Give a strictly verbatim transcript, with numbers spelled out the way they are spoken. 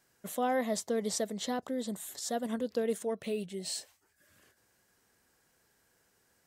Fire has thirty-seven chapters and seven hundred thirty-four pages.